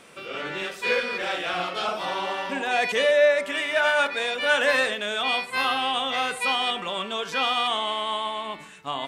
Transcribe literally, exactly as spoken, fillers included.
Venir sur Gaillard d'avant, le quai cria Père d'Haleine, enfants, rassemblons nos gens.